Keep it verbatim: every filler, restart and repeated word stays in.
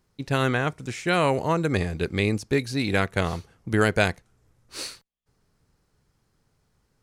Anytime after the show on demand at mains big z dot com. We'll be right back.